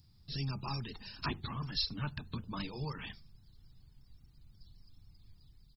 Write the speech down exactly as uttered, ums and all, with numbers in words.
Thing about it, I promised not to put my oar in.